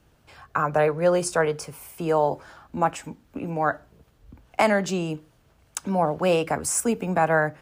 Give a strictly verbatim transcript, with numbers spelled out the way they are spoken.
um, that I really started to feel much more energy, more awake. I was sleeping better.